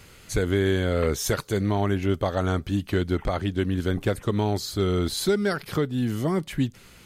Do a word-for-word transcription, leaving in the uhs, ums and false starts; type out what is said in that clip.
Vous savez, euh, certainement les Jeux paralympiques de Paris deux mille vingt-quatre commencent euh, ce mercredi vingt-huit